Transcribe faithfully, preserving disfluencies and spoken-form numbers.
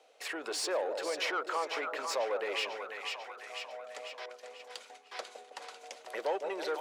through the sill to ensure concrete consolidation. If openings are